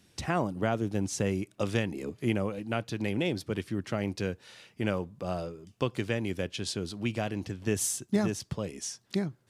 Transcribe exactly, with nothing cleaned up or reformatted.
talent rather than, say, a venue. You know, not to name names, but if you were trying to, you know, uh, book a venue that just shows we got into this yeah. this place. Yeah.